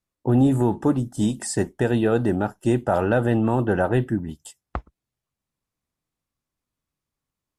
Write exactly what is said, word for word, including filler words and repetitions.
Au niveau politique, cette période est marquée par l'avènement de la République.